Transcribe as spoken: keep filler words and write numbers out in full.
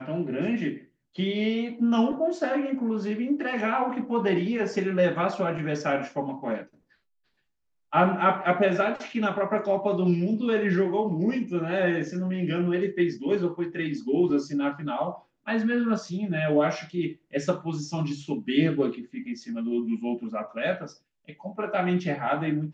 tão grande que não consegue, inclusive, entregar o que poderia se ele levasse o adversário de forma correta. A, a, apesar de que na própria Copa do Mundo ele jogou muito, né? Se não me engano, ele fez dois ou foi três gols assim, na final, mas mesmo assim, né, eu acho que essa posição de soberba que fica em cima do, dos outros atletas é completamente errada e muito